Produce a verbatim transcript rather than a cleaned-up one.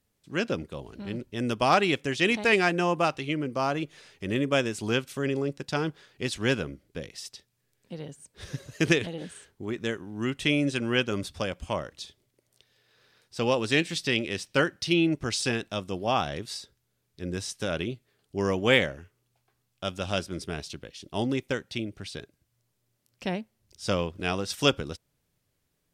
rhythm going. Mm. In, in the body, if there's anything okay. I know about the human body and anybody that's lived for any length of time, it's rhythm-based. It is. it is. We, their routines and rhythms play a part. So what was interesting is thirteen percent of the wives in this study were aware of the husband's masturbation. Only thirteen percent. Okay. So now let's flip it. Let's